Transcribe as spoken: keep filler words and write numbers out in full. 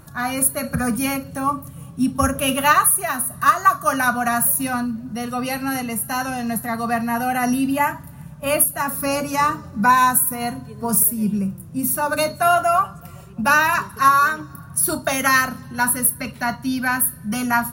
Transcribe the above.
a este proyecto y porque gracias a la colaboración del gobierno del estado, de nuestra gobernadora Livia, esta feria va a ser posible y sobre todo va a superar las expectativas de la